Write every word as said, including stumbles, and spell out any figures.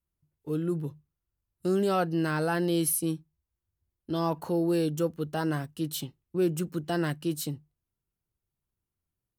olugbo, nri ọdịnala na-esi n'ọkụ wee jupụta na kichin wee jupụta na kichin